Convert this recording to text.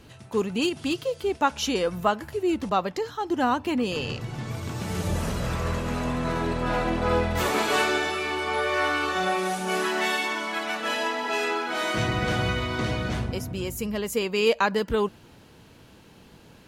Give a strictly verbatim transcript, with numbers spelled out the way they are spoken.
කුර්දි P කේ කේ පක්ෂය වගකිව යුතු බවට හඳුනාගැනේ. එස් බී එස් සිංහල සේවයේ අද ප්‍රවෘත්ති